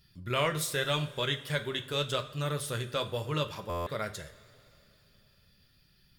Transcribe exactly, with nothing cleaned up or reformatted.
Blood serum ପରୀକ୍ଷାଗୁଡ଼ିକ ଯତ୍ନର ସହିତ ବହୁଳ ଭାବରେ କରାଯାଏ ।